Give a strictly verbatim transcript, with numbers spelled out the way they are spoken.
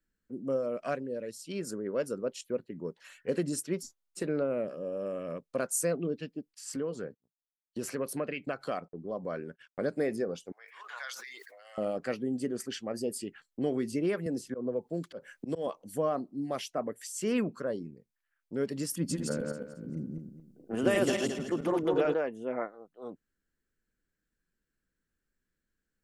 армия России завоевать за двадцать четвёртый год. Это действительно процент, ну, это, это слезы. Если вот смотреть на карту глобально, понятное дело, что мы каждый, каждую неделю слышим о взятии новой деревни, населенного пункта, но в масштабах всей Украины, ну это действительно... Знаете, тут трудно гадать за...